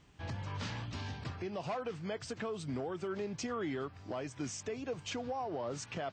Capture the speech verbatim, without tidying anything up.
In the heart of Mexico's northern interior lies the state of Chihuahua's capital.